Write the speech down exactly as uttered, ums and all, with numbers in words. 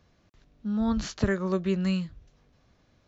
монстры глубины